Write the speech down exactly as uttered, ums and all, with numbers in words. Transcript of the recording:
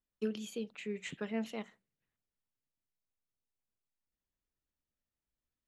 T'es au lycée, tu, tu peux rien faire.